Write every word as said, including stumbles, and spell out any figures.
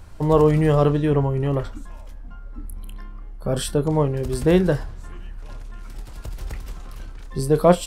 Onlar oynuyor, harbi diyorum, oynuyorlar. Karşı takım oynuyor, biz değil de. Bizde kaç